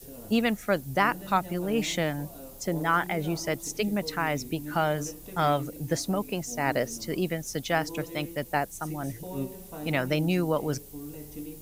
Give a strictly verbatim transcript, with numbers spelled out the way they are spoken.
even for that population to not, as you said, stigmatize because of the smoking status, to even suggest or think that that's someone who, you know, they knew what was